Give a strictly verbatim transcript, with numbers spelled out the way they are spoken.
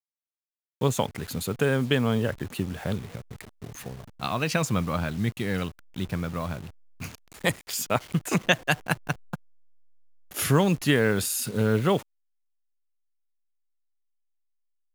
och sånt liksom. Så att det blir nog en jäkligt kul helg. Ja, det känns som en bra helg. Mycket öl, lika med bra helg. Exakt. Frontiers uh, Rock